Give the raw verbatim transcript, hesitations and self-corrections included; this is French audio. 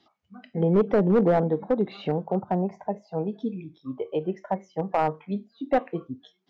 Les méthodes modernes de production comprennent l'extraction liquide-liquide et l'extraction par un fluide supercritique.